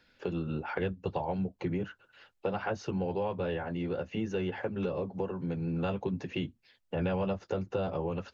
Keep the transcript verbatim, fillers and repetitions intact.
في الحاجات بتعمق كبير. فانا حاسس الموضوع بقى يعني بقى فيه زي حمل اكبر من اللي انا كنت فيه. يعني وانا في ثالثه او انا في